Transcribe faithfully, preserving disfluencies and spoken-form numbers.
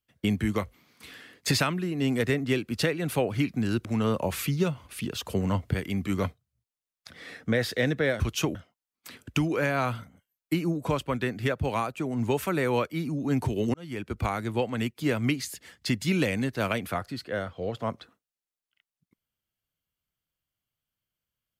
indbygger. Til sammenligning er den hjælp, Italien får, helt nede på et hundrede og fireogfirs kroner per indbygger. Mads Anneberg på to. Du er E U-korrespondent her på radioen. Hvorfor laver E U en coronahjælpepakke, hvor man ikke giver mest til de lande, der rent faktisk er hårdest ramt?